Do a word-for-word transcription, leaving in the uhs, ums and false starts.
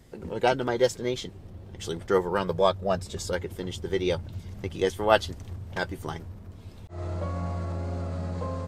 I got to my destination. Actually drove around the block once just so I could finish the video. Thank you guys for watching. Happy flying.